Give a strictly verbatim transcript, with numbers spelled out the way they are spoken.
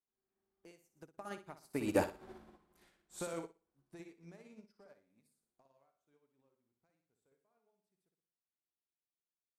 is the bypass feeder. So the main trays are actually already loaded with paper. So if I wanted to